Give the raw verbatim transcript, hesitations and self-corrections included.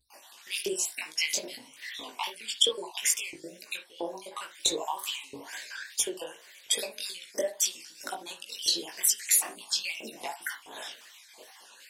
Ladies and gentlemen, I wish to extend a warm welcome to all of you to the twenty thirteen Connect Asia Pacific Summit here in Bangkok.